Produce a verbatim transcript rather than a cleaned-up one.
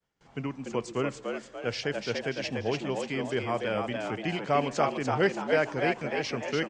Minuten vor zwölf der Chef der städtischen Heuchelhof GmbH, der Winfried Diel, kam und sagte, in Höchberg regnet es schon fürchterlich.